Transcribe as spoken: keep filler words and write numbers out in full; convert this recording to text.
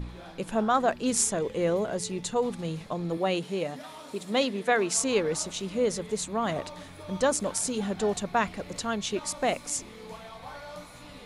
If her mother is so ill, as you told me on the way here, it may be very serious if she hears of this riot and does not see her daughter back at the time she expects.